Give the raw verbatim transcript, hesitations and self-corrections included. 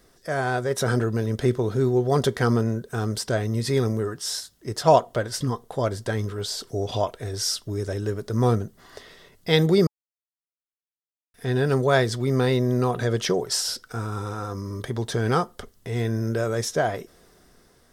Uh, that's one hundred million people who will want to come and um, stay in New Zealand where it's it's hot, but it's not quite as dangerous or hot as where they live at the moment. And we, and in a ways, we may not have a choice. Um, people turn up and uh, they stay.